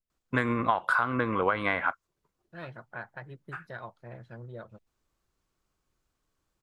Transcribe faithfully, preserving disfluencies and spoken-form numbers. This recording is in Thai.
หนึ่งออกครั้งหนึ่งหรือว่ายังไงครับใช่ครับอาอาทิตย์หนึ่งจะออกแค่ครั้งเดียวครับ